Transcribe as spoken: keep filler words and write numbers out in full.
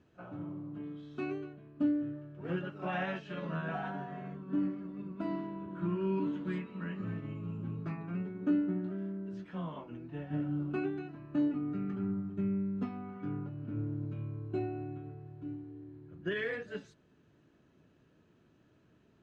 with a flash of light, cool sweet rain is calming down. There's a